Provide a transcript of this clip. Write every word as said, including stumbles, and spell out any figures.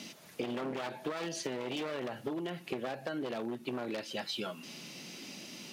El nombre actual se deriva de las dunas que datan de la última glaciación.